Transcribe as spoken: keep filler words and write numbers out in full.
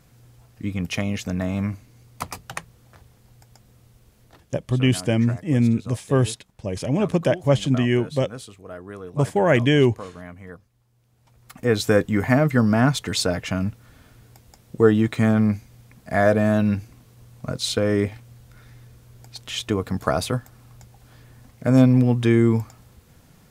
You can change the name. That produced so them in the first place. I want now, to put that cool question to you, this, but this is what I really like before I do, program here, is that you have your master section where you can add in, let's say, let's just do a compressor, and then we'll do